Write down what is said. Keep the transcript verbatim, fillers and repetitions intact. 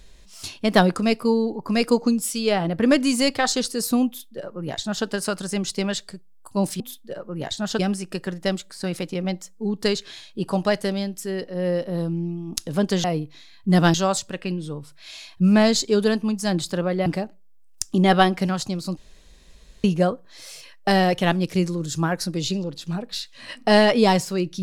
Então, e como é, que eu, como é que eu conheci a Ana? Primeiro dizer que acho este assunto, aliás, nós só, só trazemos temas que confiamos, aliás, nós só temos e que acreditamos que são efetivamente úteis e completamente uh, um, vantajosos na banca, para quem nos ouve. Mas eu durante muitos anos trabalhei na banca, e na banca nós tínhamos um legal, uh, que era a minha querida Lourdes Marques, um beijinho Lourdes Marques, uh, e a sua equipe.